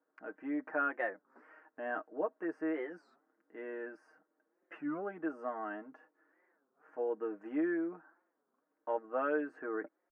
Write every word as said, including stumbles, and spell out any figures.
A View Cargo. Now, what this is, is purely designed for the view of those who are